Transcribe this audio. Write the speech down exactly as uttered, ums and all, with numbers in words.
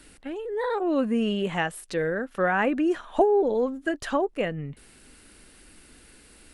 I know thee, Hester, for I behold the token.